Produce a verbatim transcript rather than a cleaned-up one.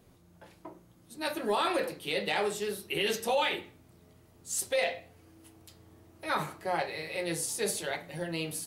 There's nothing wrong with the kid. That was just his toy. Spit. Oh, God. And his sister, her name's